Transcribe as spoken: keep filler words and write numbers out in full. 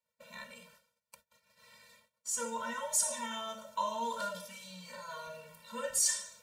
handy. So I also have all of the um, hoods